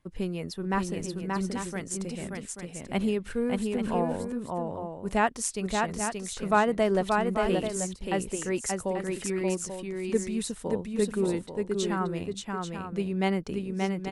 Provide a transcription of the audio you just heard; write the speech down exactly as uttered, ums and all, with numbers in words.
opinions were matters of massive difference to him, and he approved them all without distinction, provided they left him peace, as the Greeks called the Furies, the beautiful, the good, the charming, the humanity,